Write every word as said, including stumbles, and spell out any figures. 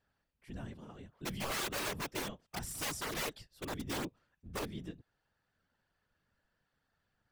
tu n'arriveras à rien. Le viewers d'ailleurs voté hein, à cinq cents likes sur la vidéo. David